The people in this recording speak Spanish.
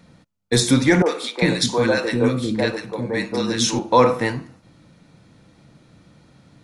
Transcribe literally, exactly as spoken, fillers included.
Estudió lógica en la Escuela de Lógica del convento de su orden.